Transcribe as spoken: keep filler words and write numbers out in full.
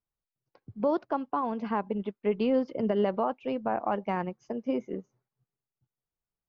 Both compounds have been reproduced in the laboratory by organic synthesis.